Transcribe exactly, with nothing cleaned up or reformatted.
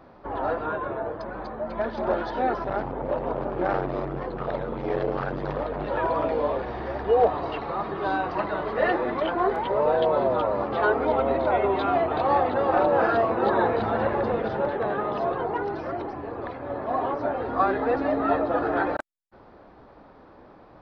بگشت دانشگاه هستن؟ نه آره ببین